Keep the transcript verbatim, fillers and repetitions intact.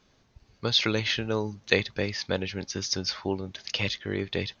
Most relational database management systems fall into the category of database.